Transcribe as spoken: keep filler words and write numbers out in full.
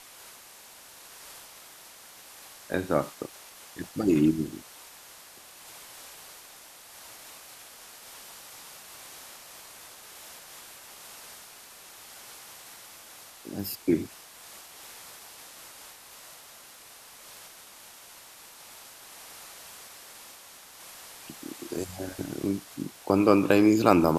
Esatto. E poi eh sì, eh, quando andrai in Islanda